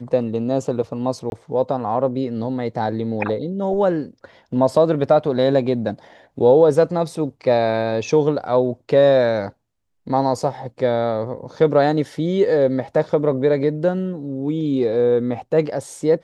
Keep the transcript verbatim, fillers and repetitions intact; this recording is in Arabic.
جدا للناس اللي في مصر وفي الوطن العربي ان هم يتعلموه، لان هو ال- المصادر بتاعته قليلة جدا. وهو ذات نفسه كشغل او ك معنى صح كخبرة، يعني في آه، محتاج خبرة كبيرة جدا، ومحتاج أساسيات